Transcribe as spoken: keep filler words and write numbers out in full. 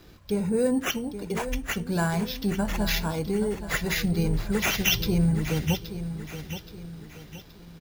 Der Höhenzug ist zugleich die Wasserscheide zwischen den Flusssystemen der Bug